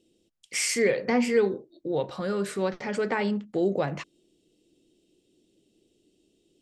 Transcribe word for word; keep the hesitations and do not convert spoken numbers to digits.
是，但是我朋友说，他说大英博物馆它